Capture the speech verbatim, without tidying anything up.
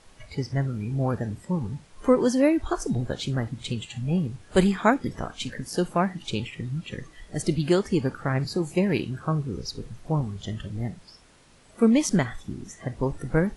his memory more than the former, for it was very possible that she might have changed her name, but he hardly thought she could so far have changed her nature as to be guilty of a crime so very incongruous with her former gentle manners. For Miss Matthews had both the birth